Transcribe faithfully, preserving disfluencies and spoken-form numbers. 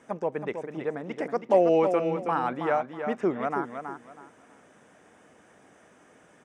ทำตัวเป็นเด็กสักทีได้ไหมนี่แกก็โตจนป่าเลียไม่ถึงแล้วนะ